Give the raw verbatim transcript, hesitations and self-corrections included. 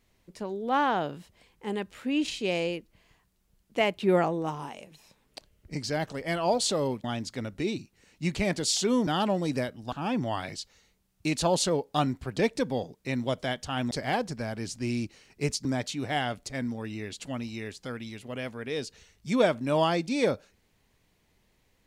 to love and appreciate that you're alive. Exactly. And also, line's going to be, you can't assume not only that time-wise, it's also unpredictable in what that time. To add to that is the, it's that you have ten more years, twenty years, thirty years, whatever it is. You have no idea.